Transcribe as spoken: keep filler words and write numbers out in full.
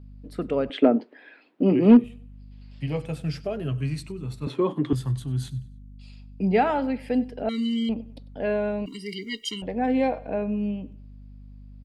zu Deutschland. Mhm. Wie läuft das in Spanien ab? Wie siehst du das? Das wäre auch interessant zu wissen. Ja, also ich finde, ähm, äh, also ich lebe jetzt schon länger hier, ähm,